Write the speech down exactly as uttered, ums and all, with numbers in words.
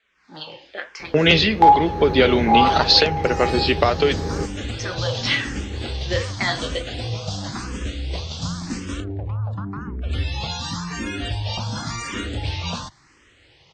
Un esiguo gruppo di alunni ha sempre partecipato e